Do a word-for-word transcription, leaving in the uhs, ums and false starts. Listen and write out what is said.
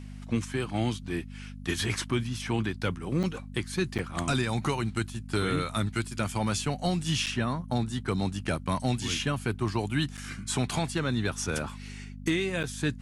conférences, des, des expositions, des tables rondes, et cetera. Allez, encore une petite, euh, oui. une petite information. Andy Chien, Andy comme handicap, hein. Andy oui. Chien fête aujourd'hui son trentième anniversaire. Et à cette